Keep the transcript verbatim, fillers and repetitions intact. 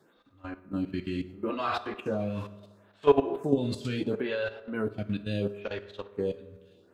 no, no biggie. We've got a nice big shower, full, full en suite. There'll be a mirror cabinet there with shaver socket and